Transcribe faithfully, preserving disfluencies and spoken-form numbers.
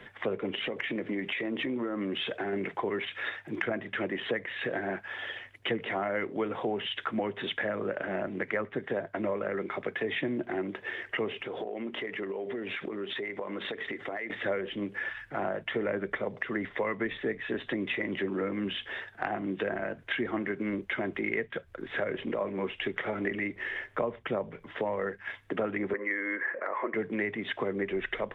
for the construction of new changing rooms. And of course, in twenty twenty-six, uh, Kilcar will host Comórtas Pell um, the Gaeltacht, an All-Ireland competition, and close to home, K J Rovers will receive almost sixty-five thousand uh, to allow the club to refurbish the existing changing rooms, and uh, three hundred twenty-eight thousand almost to Clonelly Golf Club for the building of a new one hundred eighty square metres club